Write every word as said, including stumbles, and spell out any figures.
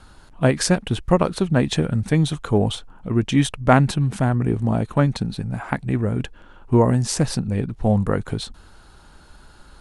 I accept as products of nature and things of course a reduced bantam family of my acquaintance in the Hackney Road who are incessantly at the pawnbroker's.